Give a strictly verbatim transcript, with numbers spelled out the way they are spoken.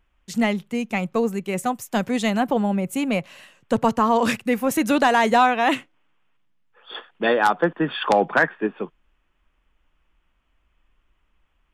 originalité quand ils te posent des questions. Puis c'est un peu gênant pour mon métier, mais t'as pas tort. Des fois, c'est dur d'aller ailleurs, hein? Ben, en fait, je comprends que c'est sur